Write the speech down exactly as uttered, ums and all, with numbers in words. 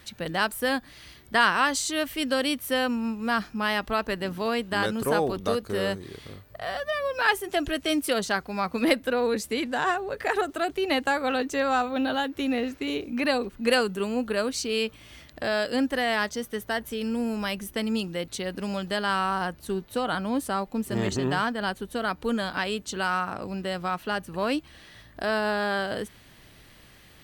și pedeapsă. Da, aș fi dorit să na, mai aproape de voi, dar metrou, nu s-a putut. Dragul meu, suntem pretențioși acum cu metrou, știi, da? Măcar o trotinetă acolo, ceva până la tine, știi? Greu, greu drumul, greu și uh, între aceste stații nu mai există nimic. Deci drumul de la Țuțora, nu? Sau cum se numește, uh-huh. da? De la Țuțora până aici, la unde vă aflați voi, uh,